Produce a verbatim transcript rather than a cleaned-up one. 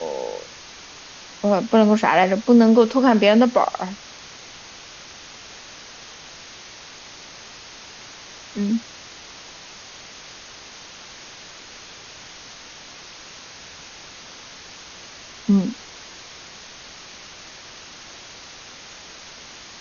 呃，不能够啥来着？不能够偷看别人的本儿。嗯，嗯。